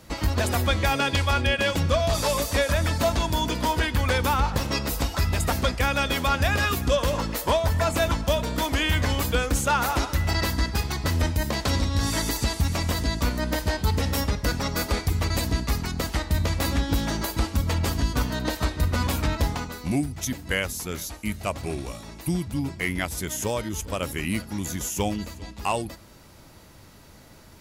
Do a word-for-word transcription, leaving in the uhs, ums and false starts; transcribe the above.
Nesta pancada de maneira eu tô querendo todo mundo comigo levar. Nesta pancada de maneira eu tô, vou fazer o povo comigo dançar. Multipeças Itaboa. Tudo em acessórios para veículos e som alto.